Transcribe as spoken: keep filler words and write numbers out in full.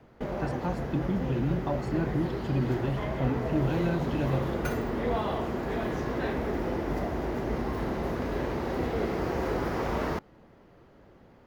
Das passt im Übrigen auch sehr gut zu dem Bericht von Fiorella Ghilardelli.